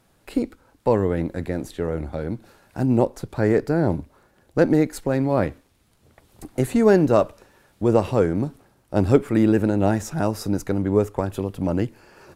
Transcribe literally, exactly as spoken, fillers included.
keep borrowing against your own home and not to pay it down. Let me explain why. If you end up with a home, and hopefully you live in a nice house and it's going to be worth quite a lot of money,